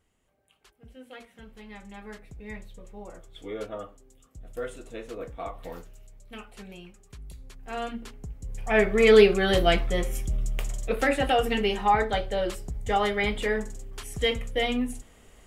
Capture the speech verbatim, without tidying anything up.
This is like something I've never experienced before. It's weird, huh? At first it tasted like popcorn. Not to me. Um, I really, really like this. At first I thought it was gonna be hard, like those Jolly Rancher stick things.